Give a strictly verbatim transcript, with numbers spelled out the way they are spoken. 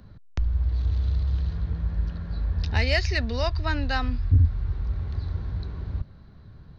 А если блок Ван Дам?